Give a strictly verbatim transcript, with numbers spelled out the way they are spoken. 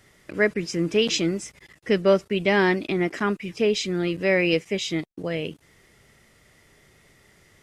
representations could both be done in a computationally very efficient way.